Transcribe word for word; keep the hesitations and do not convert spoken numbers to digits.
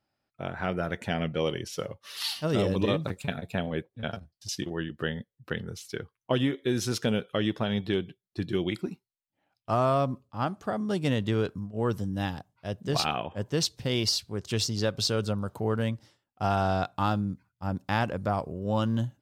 uh, have that accountability. So Hell yeah, uh, love, I can't I can't wait yeah, to see where you bring bring this to. Are you is this gonna are you planning to do, to do a weekly? Um, I'm probably gonna do it more than that at this wow. at this pace with just these episodes I'm recording. Uh, I'm I'm at about one